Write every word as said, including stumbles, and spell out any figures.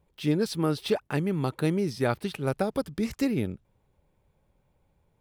Chances منٛز چھ امہ مقٲمی ضیافتٕچ لطافت بہترین۔